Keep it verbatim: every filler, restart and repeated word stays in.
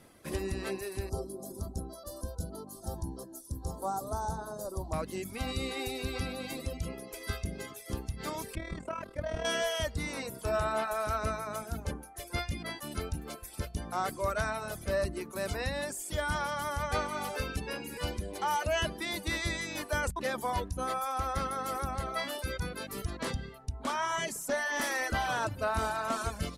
Falaram mal de mim, tu quis acreditar. Agora pede clemência, arrependidas quer voltar. Mas será tarde